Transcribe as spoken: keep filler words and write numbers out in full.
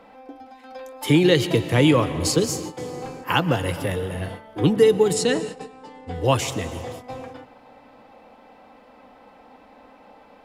Tinglashga tayyormisiz? Ha, barakalla. Unday bo'lsa, boshladik.